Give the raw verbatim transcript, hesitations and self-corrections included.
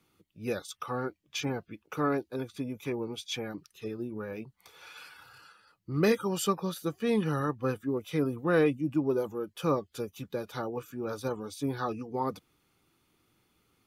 Yes, current champion, current N X T U K Women's Champ, Kaylee Ray. Meiko was so close to defeating her, but if you were Kaylee Ray, you do whatever it took to keep that title with you as ever, seeing how you wanted to